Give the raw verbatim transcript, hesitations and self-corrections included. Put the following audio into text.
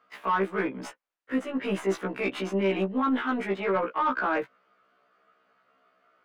five rooms, putting pieces from Gucci's nearly one hundred year old archive